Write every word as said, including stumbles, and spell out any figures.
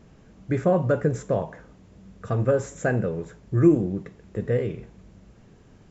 Before Birkenstock, Converse sandals ruled the day.